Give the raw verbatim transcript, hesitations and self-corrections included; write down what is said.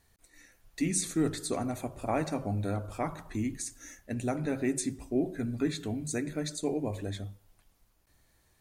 Dies führt zu einer Verbreiterung der Bragg-Peaks entlang der reziproken Richtung senkrecht zur Oberfläche.